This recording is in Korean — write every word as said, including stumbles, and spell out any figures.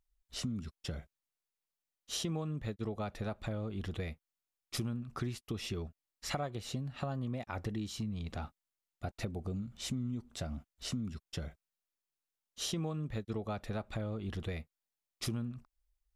십육 절. 시몬 베드로가 대답하여 이르되 주는 그리스도시요 살아계신 하나님의 아들이시니이다. 마태복음 십육 장 십육 절. 시몬 베드로가 대답하여 이르되 주는